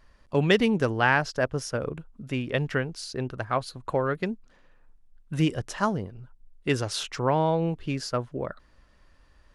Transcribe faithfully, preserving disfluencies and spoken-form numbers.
Omitting the last episode, the entrance into the House of Corrigan, the Italian is a strong piece of work.